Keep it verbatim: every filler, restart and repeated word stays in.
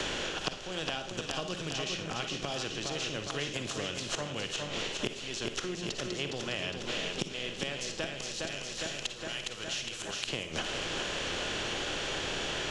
I pointed out that the public magician occupies a position of great influence from which, if he is a prudent and able man, he may advance step, step, step, to the rank of a chief or king.